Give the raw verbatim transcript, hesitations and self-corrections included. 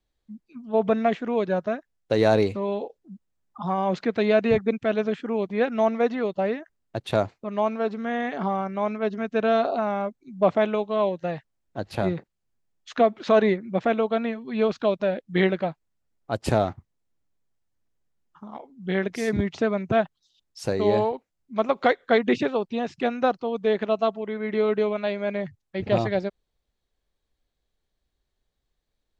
वो बनना शुरू हो जाता है। तैयारी। तो हाँ, उसकी तैयारी एक दिन पहले तो शुरू होती है। नॉन वेज ही होता है ये। अच्छा। तो नॉन वेज में, हाँ, नॉन वेज में तेरा बफेलो का होता है अच्छा। ये। उसका, सॉरी, बफेलो का नहीं, ये उसका होता है, भेड़ का। अच्छा। हाँ, भेड़ के स- मीट से बनता है। सही है। तो मतलब कई कई डिशेस होती हैं इसके अंदर, तो वो देख रहा था, पूरी वीडियो वीडियो बनाई मैंने भाई, कैसे हाँ। कैसे।